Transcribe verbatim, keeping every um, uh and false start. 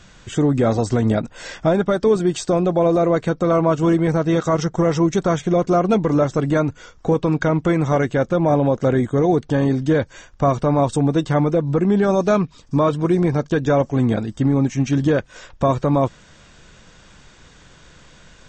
Shuruvga asoslangan. Ayni paytda O'zbekistonda bolalar va kattalar majburiy mehnatiga qarshi kurashuvchi tashkilotlarni birlashtirgan Cotton Campaign harakati ma'lumotlariga ko'ra, o'tgan yilgi paxta mavsumida kamida bir million odam majburiy mehnatga jalb qilingan. ikki ming o'n uchinchi yilgi paxta